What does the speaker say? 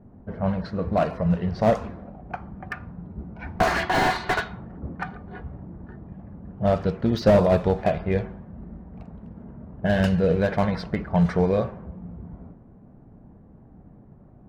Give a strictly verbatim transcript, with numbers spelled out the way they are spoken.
electronics look like from the inside. I have the two cell LiPo pack here, and the electronic speed controller.